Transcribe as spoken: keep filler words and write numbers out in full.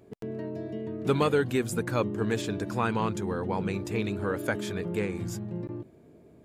The mother gives the cub permission to climb onto her while maintaining her affectionate gaze.